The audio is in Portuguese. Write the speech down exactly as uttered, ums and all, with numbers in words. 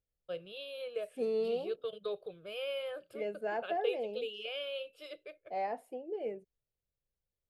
planilha, Sim, digita um documento, atende exatamente. cliente. É assim mesmo.